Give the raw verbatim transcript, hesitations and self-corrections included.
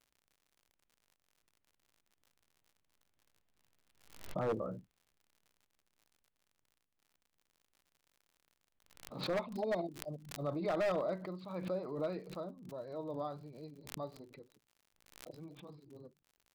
ايوه ايوه. الصراحة أنا أنا أنا بيجي عليا أوقات كده صاحي فايق ورايق فاهم بقى، يلا بقى عايزين إيه نتمزج كده، عايزين نتمزج بجد.